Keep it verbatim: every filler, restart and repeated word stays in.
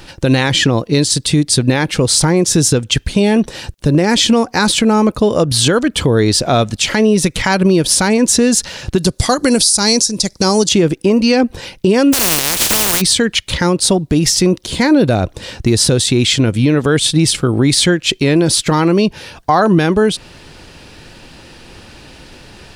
the National Institutes of Natural Sciences of Japan, the National Astronomical Observatories of the Chinese Academy of Sciences, the Department of Science and Technology of India, and the National Research Council based in Canada. The Association of Universities for Research in Astronomy are members.